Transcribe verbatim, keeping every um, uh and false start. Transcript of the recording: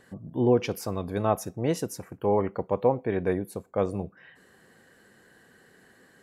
лочатся на двенадцать месяцев и только потом передаются в казну.